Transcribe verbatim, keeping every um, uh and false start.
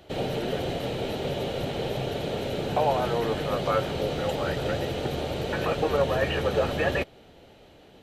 Power on order for five four Mile Mike, ready. five four Mile Mike, action with us.